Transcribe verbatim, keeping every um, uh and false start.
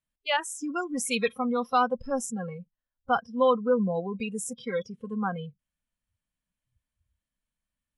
Yes, you will receive it from your father personally, but Lord Wilmore will be the security for the money.